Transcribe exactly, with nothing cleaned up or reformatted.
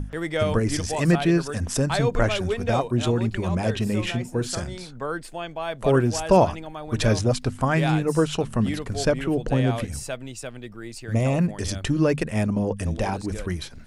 Here we go. Embraces images and sense impressions without resorting to imagination or sense. For it is thought which has thus defined the universal from its conceptual point of view. Man is a two-legged animal endowed with reason.